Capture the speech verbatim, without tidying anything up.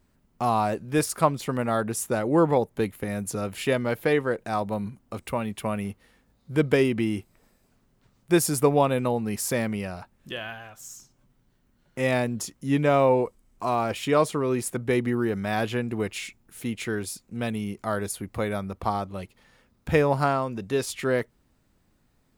Uh, this comes from an artist that we're both big fans of. She had my favorite album of twenty twenty, The Baby. This is the one and only Samia. Yes. And, you know, uh, she also released The Baby Reimagined, which features many artists we played on the pod, like Palehound, The District,